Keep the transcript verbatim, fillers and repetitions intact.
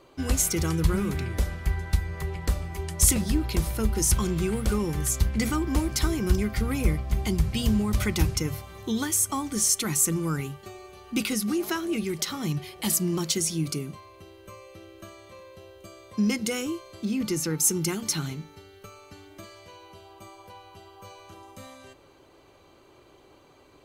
Wasted on the road. So you can focus on your goals, devote more time on your career, and be more productive. Less all the stress and worry. Because we value your time as much as you do. Midday, you deserve some downtime.